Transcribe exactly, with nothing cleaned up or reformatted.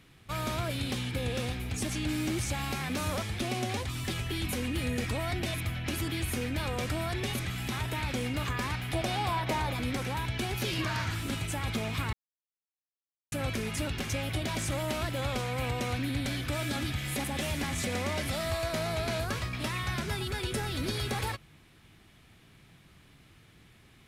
おいで初心者のリズムコンですリスリスのコンです当たるもはってれ当たらぬのが敵はぶっちゃけはちょくちょくチェケラ衝動に好み捧げましょうぞいやー無理無理と言いたか